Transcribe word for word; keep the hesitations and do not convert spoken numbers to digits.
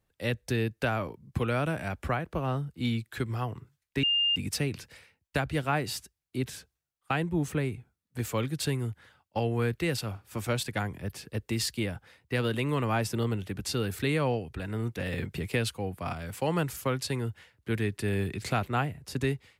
at øh, der på lørdag er Pride-parade i København. Det er digitalt. Der bliver rejst et regnbueflag ved Folketinget, og øh, det er så for første gang, at, at det sker. Det har været længe undervejs, det er noget, man har debatteret i flere år, blandt andet da Pia Kjærsgaard var formand for Folketinget, blev det et, øh, et klart nej til det.